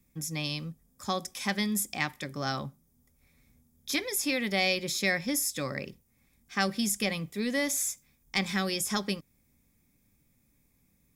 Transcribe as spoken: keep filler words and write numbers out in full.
name called Kevin's Afterglow. Jim is here today to share his story, how he's getting through this, and how he is helping